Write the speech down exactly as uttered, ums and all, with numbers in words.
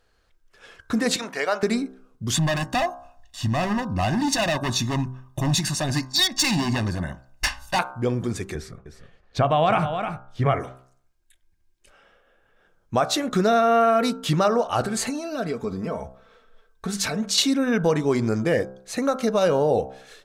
근데 지금 대관들이 무슨 말 했다? 기말로 날리자라고 지금 공식 석상에서 일제히 얘기한 거잖아요. 딱 명분 새끼였어. 잡아와라, 잡아와라. 기말로. 마침 그날이 기말로 아들 생일날이었거든요. 그래서 잔치를 벌이고 있는데 생각해봐요.